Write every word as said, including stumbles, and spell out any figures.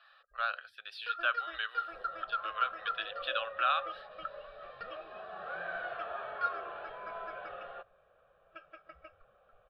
Voilà, c'est des sujets tabous, mais vous, vous, vous dites, bah voilà, vous mettez les pieds dans le plat.